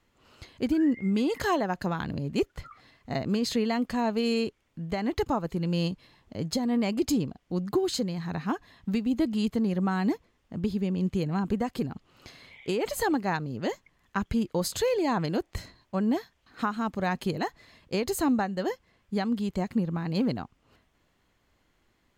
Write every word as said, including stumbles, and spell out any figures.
ඉතින් මේ කාලවකවානුවේදීත් මේ ශ්‍රී ලංකාවේ දැනට පවතින මේ ජන නැගිටීම උද්ඝෝෂණය හරහා විවිධ ගීත නිර්මාණ බිහි වෙමින් තියෙනවා අපි දකිනවා. ඒට සමගාමීව අපි ඕස්ට්‍රේලියාවෙනුත් ඔන්න හාහාපුරා කියලා ඒට සම්බන්ධව යම් ගීතයක් නිර්මාණය වෙනවා.